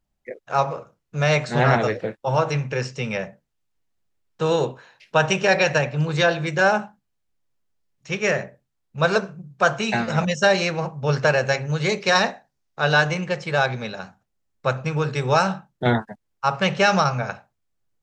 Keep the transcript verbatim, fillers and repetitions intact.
अब मैं एक हाँ हाँ सुनाता हूँ, बिल्कुल। बहुत इंटरेस्टिंग है। तो पति क्या कहता है कि मुझे अलविदा, ठीक है। मतलब पति हाँ हाँ हमेशा ये वो बोलता रहता है कि मुझे क्या है, अलादीन का चिराग मिला। पत्नी बोलती वाह, हाँ आपने क्या मांगा।